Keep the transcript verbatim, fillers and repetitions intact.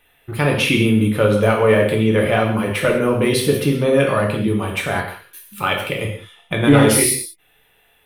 I'm kinda cheating because that way I can either have my treadmill-based fifteen minute or I can do my track five K, and then I Yes.